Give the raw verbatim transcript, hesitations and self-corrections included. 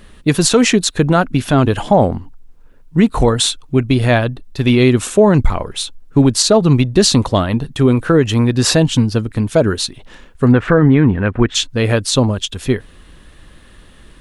If associates could not be found at home, recourse would be had to the aid of foreign powers, who would seldom be disinclined to encouraging the dissensions of a confederacy from the firm union of which they had so much to fear.